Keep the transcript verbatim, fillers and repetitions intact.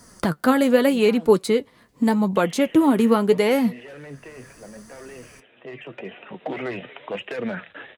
தக்காளி விலை ஏறி போச்சு, நம்ம பட்ஜெட்டும் அடி வாங்குதே.